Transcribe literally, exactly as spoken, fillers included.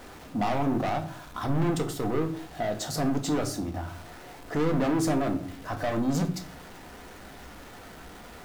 마원과 암문 족속을 쳐서 무찔렀습니다. 그의 명성은 가까운 이집트